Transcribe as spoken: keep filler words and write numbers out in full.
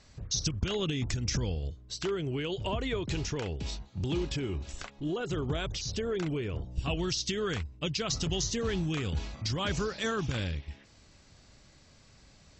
stability control, steering wheel audio controls, Bluetooth, leather-wrapped steering wheel, power steering, adjustable steering wheel, driver airbag.